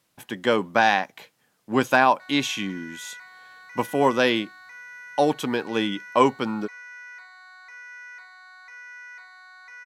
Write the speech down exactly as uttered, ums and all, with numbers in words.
have to go back without issues before they ultimately open the